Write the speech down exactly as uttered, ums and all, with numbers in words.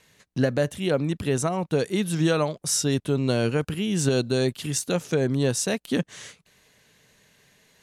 de la batterie omniprésente et du violon. C'est une reprise de Christophe Miossec